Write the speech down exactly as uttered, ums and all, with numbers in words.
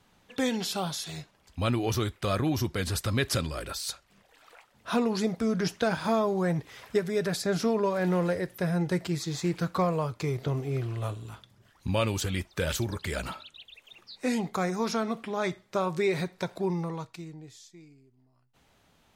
pensaaseen. Manu osoittaa ruusupensasta metsänlaidassa. Halusin pyydystää hauen ja viedä sen Suloenolle, että hän tekisi siitä kalakeiton illalla. Manu selittää surkeana. En kai osannut laittaa viehettä kunnolla kiinni siimaan.